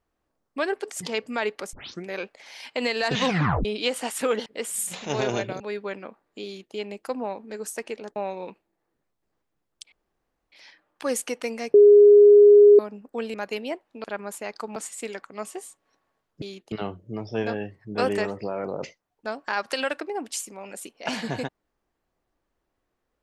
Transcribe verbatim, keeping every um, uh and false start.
Bueno, el punto es que hay mariposas en el, en el álbum y, y es azul. Es muy bueno, muy bueno. Y tiene como, me gusta que la, como, pues que tenga con un lima Demian, no ramo sea como, no sé si lo conoces. Y tiene, no, no soy ¿no? de, de libros, la verdad. ¿No? Ah, te lo recomiendo muchísimo aún así.